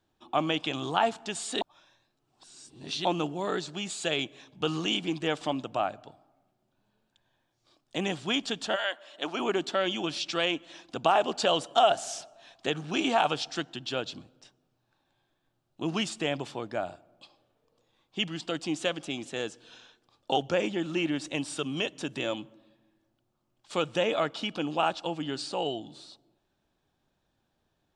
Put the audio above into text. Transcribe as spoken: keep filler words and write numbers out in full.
are making life decisions on the words we say, believing they're from the Bible. And if we to turn, if we were to turn you astray, the Bible tells us that we have a stricter judgment when we stand before God. Hebrews thirteen seventeen says, obey your leaders and submit to them, for they are keeping watch over your souls